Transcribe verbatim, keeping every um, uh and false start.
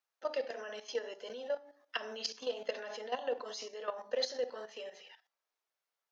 tiempo que permaneció detenido, Amnistía Internacional lo consideró un preso de conciencia.